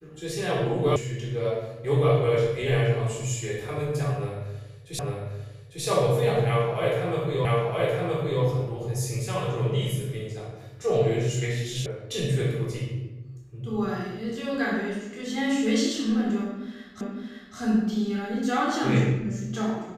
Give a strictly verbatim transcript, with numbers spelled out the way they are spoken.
就现在我如果要去这个油管或者是 B 站上去学他们讲的，就想的就效果非常非常好，而且他们会有，而且他们会有很多很形象的这种例子跟你讲，这种我觉得是学习是正确的途径。对，就感觉就现在学习成本就很很低了，你只要想去对。就去找。